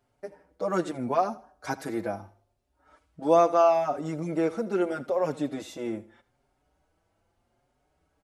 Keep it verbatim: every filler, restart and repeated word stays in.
떨어짐과 같으리라. 무화과 익은 게 흔들으면 떨어지듯이